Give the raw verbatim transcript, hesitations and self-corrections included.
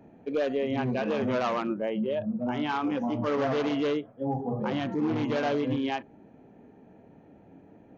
જગ્યા છે અહીંયા ચાદર ચડાવવાનું થાય છે. અહીંયા અમે પીપળ વધેરી જઈ અહીંયા ચૂંદડી ચડાવીને અહીંયા